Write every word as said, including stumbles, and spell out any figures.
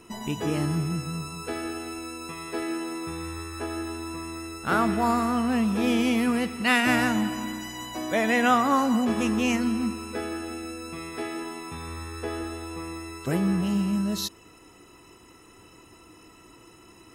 begin. I wanna hear it now, let it all begin. Bring me the